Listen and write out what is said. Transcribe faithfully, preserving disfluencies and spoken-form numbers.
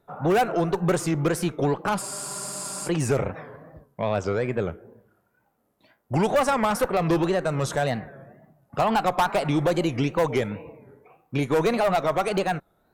bulan untuk bersih-bersih kulkas, freezer. Oh, maksudnya gitu loh. Glukosa masuk dalam tubuh kita, teman-teman sekalian. Kalau nggak kepake diubah jadi glikogen. Glikogen kalau nggak kepake dia kan